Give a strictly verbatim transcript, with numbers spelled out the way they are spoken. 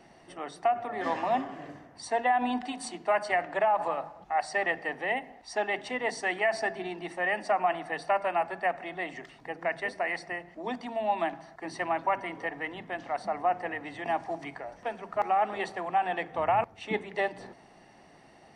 statului român să le amintiți situația gravă a S R T V, să le cere să iasă din indiferența manifestată în atâtea prilejuri. Cred că acesta este ultimul moment când se mai poate interveni pentru a salva televiziunea publică. Pentru că la anul este un an electoral și, evident,